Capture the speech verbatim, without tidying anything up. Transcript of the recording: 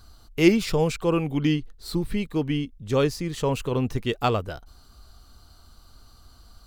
এই সংস্করণগুলি সুফি কবি জয়সীর সংস্করণ থেকে আলাদা।